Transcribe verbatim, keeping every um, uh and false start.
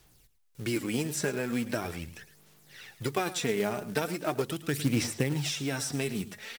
Biruințele lui David. După aceea, David a bătut pe filisteni și i-a smerit